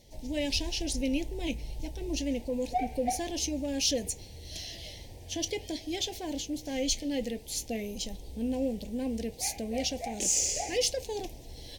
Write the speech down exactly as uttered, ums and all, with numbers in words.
Voi așa și-ați venit, mai? Ia că nu-și vine comisară și eu vă așez. Și așteptă, ieși afară și nu stai aici, că n-ai dreptul să stai aici, înăuntru, n-am dreptul să stau, ieși afară. Ieși afară.